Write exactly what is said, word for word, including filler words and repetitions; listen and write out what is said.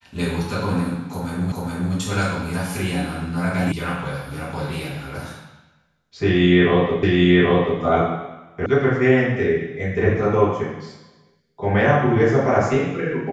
le gusta comer, comer, mu- comer mucho la comida fría, no, no la caliente. Yo no puedo, yo no podría, la verdad. Sí, bro, to- sí, bro, total. ¿Pero qué prefieres entre, entre estas dos opciones? ¿Comer hamburguesa para siempre